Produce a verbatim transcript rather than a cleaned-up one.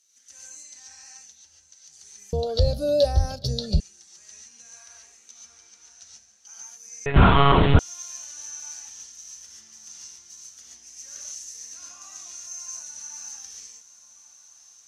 Forever after you.